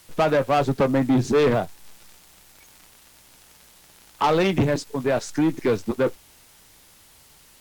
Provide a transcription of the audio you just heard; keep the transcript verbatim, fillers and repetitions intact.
Padre Evásio também Bezerra, além de responder às críticas do deputado